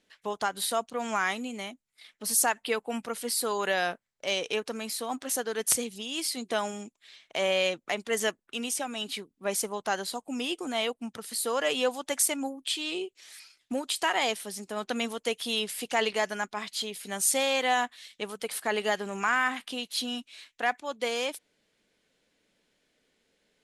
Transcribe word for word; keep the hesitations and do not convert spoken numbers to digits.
voltado só para online, né? Você sabe que eu, como professora, é, eu também sou uma prestadora de serviço, então é, a empresa inicialmente vai ser voltada só comigo, né? Eu como professora, e eu vou ter que ser multi multitarefas. Então, eu também vou ter que ficar ligada na parte financeira, eu vou ter que ficar ligada no marketing, para poder